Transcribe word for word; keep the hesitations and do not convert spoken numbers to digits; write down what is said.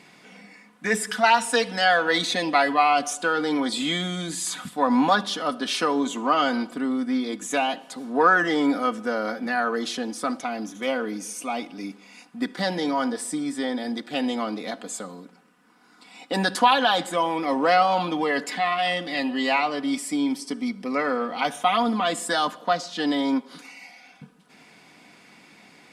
This classic narration by Rod Serling was used for much of the show's run, through the exact wording of the narration sometimes varies slightly, depending on the season and depending on the episode. In The Twilight Zone, a realm where time and reality seems to be blur, I found myself questioning